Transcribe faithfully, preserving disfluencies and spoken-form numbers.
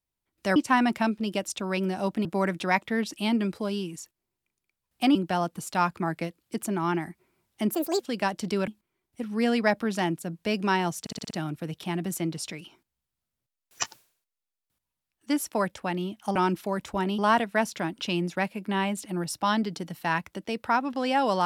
Every time a company gets to ring the opening board of directors and employees. Any bell at the stock market, it's an honor. And since Leafly got to do it, it really represents a big milestone for the cannabis industry. This four twenty, on four twenty, a lot of restaurant chains recognized and responded to the fact that they probably owe a lot